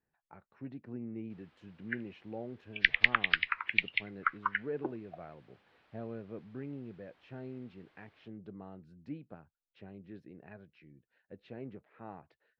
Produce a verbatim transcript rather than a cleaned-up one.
are critically needed to diminish long-term harm to the planet is readily available. However, bringing about change in action demands deeper changes in attitude, a change of heart,